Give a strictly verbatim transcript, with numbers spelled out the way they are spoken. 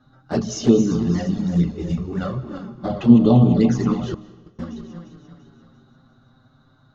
Additionne la vanille et les moulins en tondant une excellente soupe.